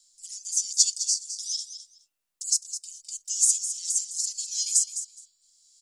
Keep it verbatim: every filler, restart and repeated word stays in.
Grandes y chicos, ¿ok? Pues pues que lo que dicen y hacen los animales